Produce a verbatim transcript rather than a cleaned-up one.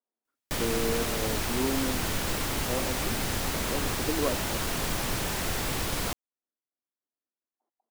في في يومي، فاهم قصدي؟ فاهم؟ في كل وقت.